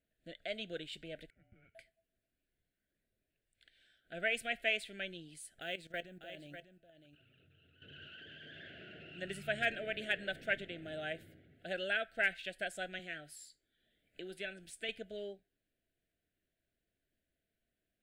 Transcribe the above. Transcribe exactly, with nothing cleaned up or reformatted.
then anybody should be able to cook. I raised my face from my knees, eyes red and burning. Red and burning. And then, as if I hadn't already had enough tragedy in my life, I heard a loud crash just outside my house. It was the unmistakable